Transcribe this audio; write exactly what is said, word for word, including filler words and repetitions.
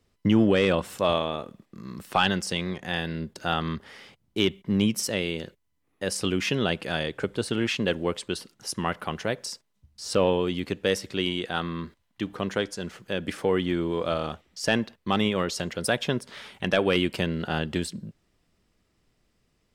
new way of uh, financing, and um, it needs a a solution like a crypto solution that works with smart contracts. So you could basically um, do contracts and uh, before you uh, send money or send transactions, and that way you can uh, do